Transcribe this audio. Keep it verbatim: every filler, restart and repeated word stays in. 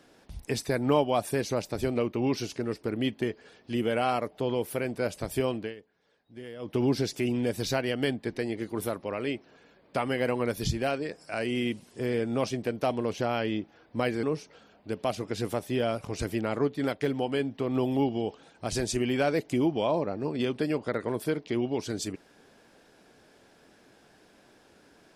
este novo acceso á estación de autobuses que nos permite liberar todo o frente da estación de, de autobuses que innecesariamente teñen que cruzar por ali. Tamén era unha necesidade, aí eh, nós intentámoslo xa hai máis de anos, de paso que se facía Josefina Arruti, naquel momento non hubo a sensibilidade que hubo ahora, non? E eu teño que reconocer que hubo sensibilidade.